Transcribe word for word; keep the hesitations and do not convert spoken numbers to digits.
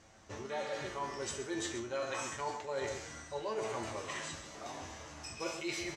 Without that you can't play Stravinsky, without that you can't play a lot of composers. But if you